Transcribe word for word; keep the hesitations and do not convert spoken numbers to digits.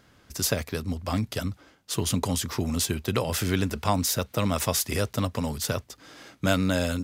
till säkerhet mot banken så som konstruktionen ser ut idag. För vi vill inte pantsätta de här fastigheterna på något sätt. Men eh,